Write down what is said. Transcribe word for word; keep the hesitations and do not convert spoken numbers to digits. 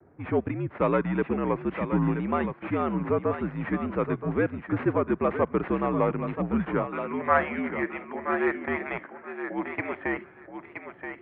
și-au primit salariile până la sfârșitul lunii mai și a anunțat astăzi în ședința de guvern că se va deplasa personal la Râmnicu Vâlcea. Luna iulie, din punct de vedere tehnic, ultimul